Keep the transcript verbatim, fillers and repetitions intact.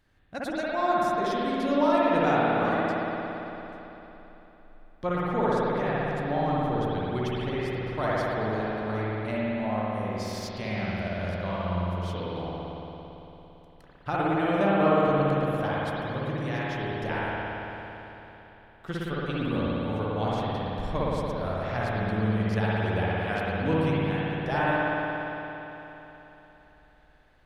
That's what they want. They should be delighted about it, right? But of course, again, it's law enforcement which pays the price for that great N R A scam that has gone on for so long. How do we know that? Well, we can look at the facts. We can look at the actual data. Christopher Ingram over at Washington Post uh, has been doing exactly that. Has been looking at the data.